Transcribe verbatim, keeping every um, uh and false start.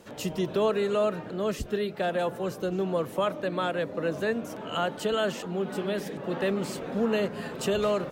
Cititorilor noștri care au fost în număr foarte mare prezenți, același mulțumesc putem spune celor